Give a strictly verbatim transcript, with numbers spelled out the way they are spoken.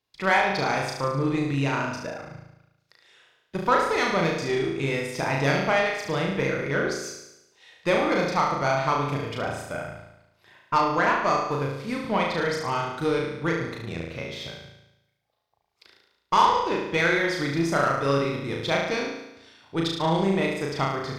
strategize for moving beyond them. The first thing I'm going to do is to identify and explain barriers. Then we're going to talk about how we can address them. I'll wrap up with a few pointers on good written communication. All of the barriers reduce our ability to be objective, which only makes it tougher to